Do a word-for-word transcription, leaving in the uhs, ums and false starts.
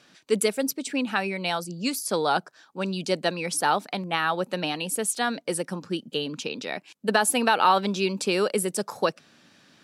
The difference between how your nails used to look when you did them yourself and now with the Mani system is a complete game changer. The best thing about Olive and June too is it's a quick